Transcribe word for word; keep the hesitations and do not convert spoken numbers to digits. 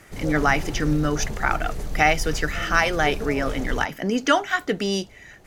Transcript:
in your life that you're most proud of, okay? So it's your highlight reel in your life. And these don't have to be